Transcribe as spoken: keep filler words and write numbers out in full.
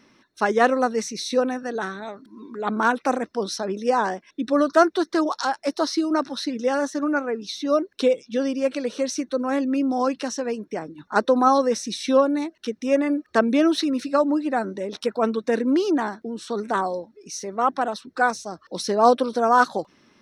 fallaron las decisiones de las, las más altas responsabilidades. Y por lo tanto este, esto ha sido una posibilidad de hacer una revisión que yo diría que el ejército no es el mismo hoy que hace veinte años. Ha tomado decisiones que tienen también un significado muy grande, el que cuando termina un soldado y se va para su casa o se va a otro trabajo,